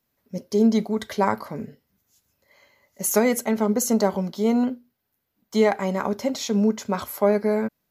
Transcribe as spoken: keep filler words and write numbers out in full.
mit denen die gut klarkommen. Es soll jetzt einfach ein bisschen darum gehen, dir eine authentische Mutmach-Folge